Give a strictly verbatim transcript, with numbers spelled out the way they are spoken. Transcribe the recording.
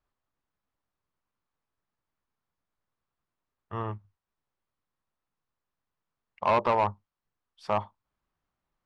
امم. اه طبعا. صح.